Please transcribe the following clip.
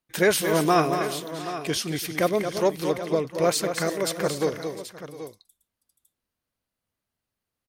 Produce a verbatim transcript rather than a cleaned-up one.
Tres ramals que s'unificaven prop de l'actual plaça Carles Cardó.